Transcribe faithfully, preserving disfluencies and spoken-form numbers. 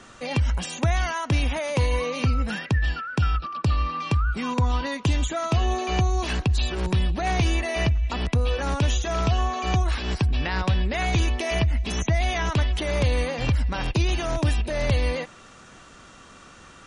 I swear I'll behave. You wanted control, so we waited. I put on a show. Now I'm naked. You say I'm a kid. My ego is big.